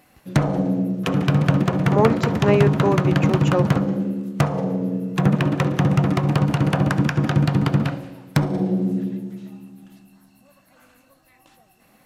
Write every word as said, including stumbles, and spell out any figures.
мультик на ютубе чучел.